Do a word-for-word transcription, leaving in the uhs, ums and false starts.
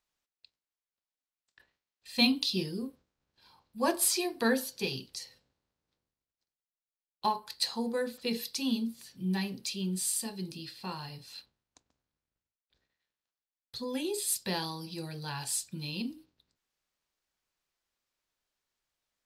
Thank you. What's your birth date? October fifteenth, nineteen seventy-five. Please spell your last name.